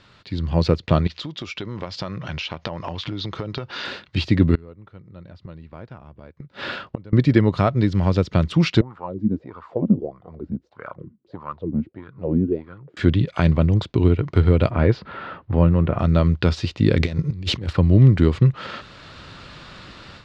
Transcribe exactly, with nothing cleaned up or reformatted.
diesem Haushaltsplan nicht zuzustimmen, was dann einen Shutdown auslösen könnte. Wichtige Behörden könnten dann erstmal nicht weiterarbeiten. Und damit die Demokraten diesem Haushaltsplan zustimmen, wollen sie, dass ihre Forderungen umgesetzt werden. Sie wollen zum Beispiel neue Regeln für die Einwanderungsbehörde Behörde I C E, wollen unter anderem, dass sich die Agenten nicht mehr vermummen dürfen.